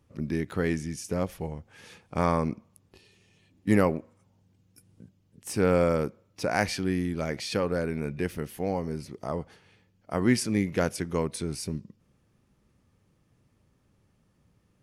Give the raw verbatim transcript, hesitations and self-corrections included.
and did crazy stuff, or, um, you know, to to actually like show that in a different form is I I recently got to go to some